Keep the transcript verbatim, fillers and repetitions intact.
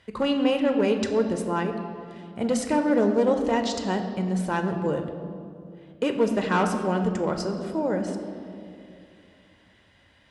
The queen made her way toward this light and discovered a little thatched hut in the silent wood. It was the house of one of the dwarfs of the forest.